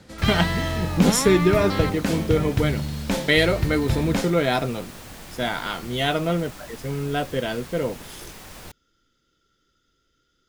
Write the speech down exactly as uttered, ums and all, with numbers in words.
No sé yo hasta qué punto es bueno. Pero me gustó mucho lo de Arnold. O sea, a mí Arnold me parece un lateral, pero